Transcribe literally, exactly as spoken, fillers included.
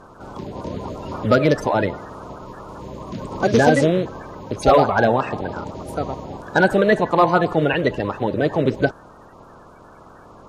باقي لك سؤالين لازم تجاوب على واحد منها. سبعة. أنا تمنيت القرار هذا يكون من عندك يا محمود، ما يكون بتدخل